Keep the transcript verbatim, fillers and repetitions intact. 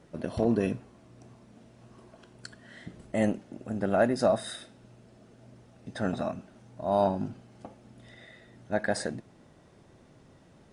the whole day. And when the light is off, it turns on. Um, like I said,